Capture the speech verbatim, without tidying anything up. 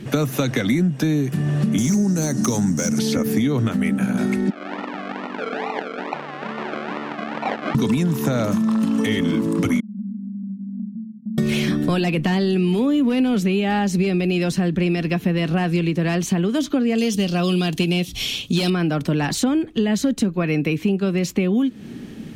taza caliente y una conversación amena. Comienza el primer... Hola, ¿qué tal? Muy buenos días. Bienvenidos al primer café de Radio Litoral. Saludos cordiales de Raúl Martínez y Amanda Ortola. Son las ocho cuarenta y cinco de este último...